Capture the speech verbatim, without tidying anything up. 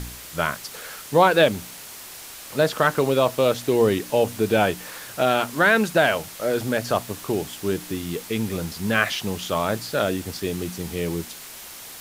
that. Right then, let's crack on with our first story of the day. Uh, Ramsdale has met up, of course, with the England's national sides. Uh, you can see a meeting here with